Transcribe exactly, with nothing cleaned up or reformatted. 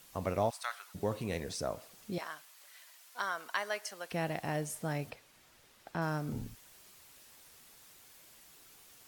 Um, but it all starts with working on yourself. Yeah. Um, I like to look at it as like, um,